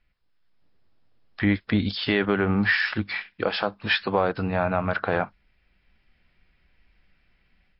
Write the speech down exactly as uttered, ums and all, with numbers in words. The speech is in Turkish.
Büyük bir ikiye bölünmüşlük yaşatmıştı Biden yani Amerika'ya.